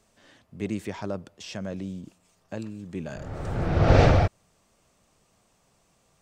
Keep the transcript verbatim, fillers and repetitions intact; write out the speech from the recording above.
بريف حلب الشمالي البلاد.